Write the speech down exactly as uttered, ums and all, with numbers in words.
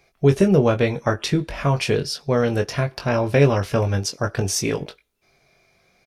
Within the webbing are two pouches wherein the tactile velar filaments are concealed.